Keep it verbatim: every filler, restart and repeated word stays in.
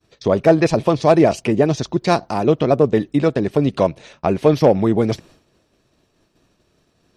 Su alcalde es Alfonso Arias, que ya nos escucha al otro lado del hilo telefónico. Alfonso, muy buenos